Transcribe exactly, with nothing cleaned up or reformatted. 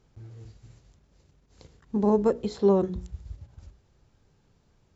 боба и слон